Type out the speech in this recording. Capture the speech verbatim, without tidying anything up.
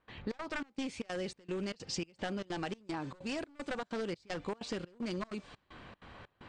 La otra noticia de este lunes sigue estando en la Mariña. Gobierno, trabajadores y Alcoa se reúnen hoy